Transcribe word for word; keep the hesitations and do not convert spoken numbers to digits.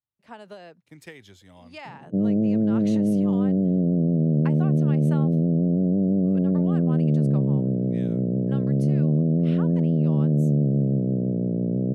kind of the contagious yawn. Yeah, like the obnoxious yawn. I thought to myself, number one, why don't you just go home? Yeah. Number two, how many yawns